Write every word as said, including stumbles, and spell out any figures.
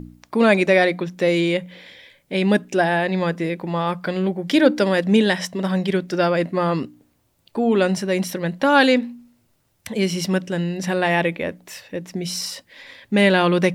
kunagi tegelikult ei, ei mõtle niimoodi, kui ma hakkan lugu kirjutama, et millest ma tahan kirjutada, vaid ma kuulan seda instrumentaali ja siis mõtlen selle järgi, et, et mis meeleolu tekib